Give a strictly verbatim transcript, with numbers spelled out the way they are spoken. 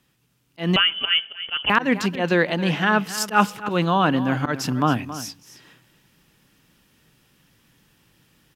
And they're gathered together and they have stuff going on in their hearts and minds.